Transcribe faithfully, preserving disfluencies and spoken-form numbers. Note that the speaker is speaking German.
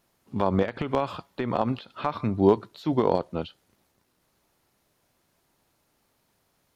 war Merkelbach dem Amt Hachenburg zugeordnet.